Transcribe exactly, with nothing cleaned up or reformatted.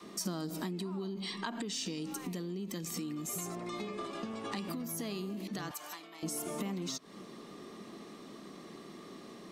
yourself and you will appreciate the little things. I could say that I'm a Spanish